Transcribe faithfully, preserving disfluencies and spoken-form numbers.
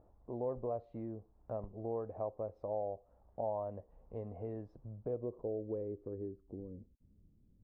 The Lord bless you. Um, Lord, help us all on in His biblical way for His glory.